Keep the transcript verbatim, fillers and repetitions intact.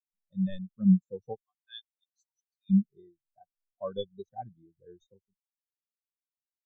And then from social content, like social team is that's part of the strategy. There's social